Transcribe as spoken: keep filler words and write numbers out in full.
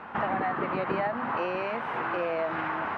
Con anterioridad es eh,